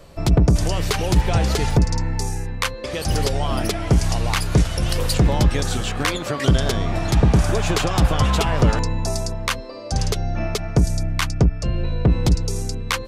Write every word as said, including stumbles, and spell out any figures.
Plus, both guys get, get to the line a lot. Ball gets a screen from the net. Pushes off on Tyler.